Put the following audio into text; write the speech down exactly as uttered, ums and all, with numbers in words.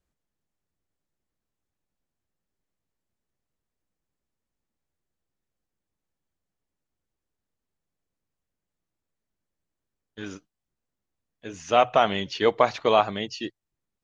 Ex- exatamente. Eu particularmente